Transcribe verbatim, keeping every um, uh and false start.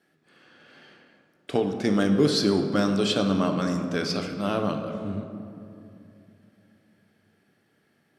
tolv timmar i en buss ihop, men ändå känner man att man inte är särskilt nära varandra. Mm.